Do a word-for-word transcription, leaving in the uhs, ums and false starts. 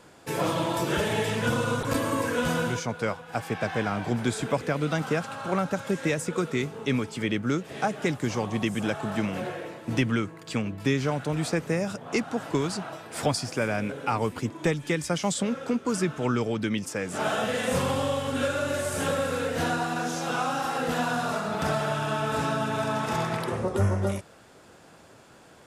Le chanteur a fait appel à un groupe de supporters de Dunkerque pour l'interpréter à ses côtés et motiver les Bleus à quelques jours du début de la Coupe du Monde. Des Bleus qui ont déjà entendu cet air et pour cause, Francis Lalanne a repris telle quelle sa chanson composée pour l'Euro deux mille seize.